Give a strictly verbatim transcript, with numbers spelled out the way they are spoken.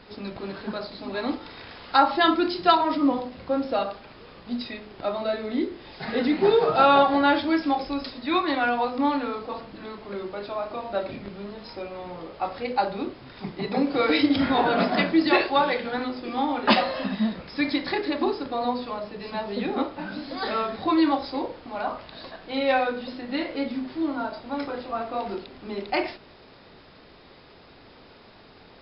qui ne connaîtrait pas sous son vrai nom, a fait un petit arrangement, comme ça, vite fait, avant d'aller au lit. Et du coup, euh, on a joué ce morceau au studio, mais malheureusement, le, le, le quatuor à cordes a pu venir seulement euh, après, à deux. Et donc, euh, ils ont enregistré plusieurs fois avec le même instrument, les parties. Ce qui est très très beau, cependant, sur un C D merveilleux. Hein. Euh, premier morceau, voilà. Et euh, du C D, et du coup, on a trouvé un quatuor à cordes, mais ex